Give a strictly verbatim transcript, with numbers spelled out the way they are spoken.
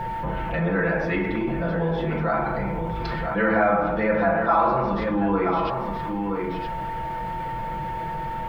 and internet safety, as well as human trafficking. There have they have had thousands of school-aged